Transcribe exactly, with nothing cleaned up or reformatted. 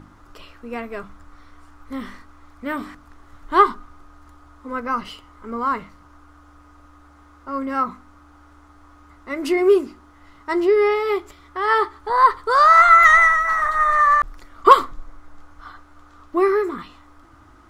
Okay, we gotta go. No. No. Ah! Oh my gosh, I'm alive. Oh no. I'm dreaming. I'm dreaming. Ah! Ah! Ah! Oh! Where am I?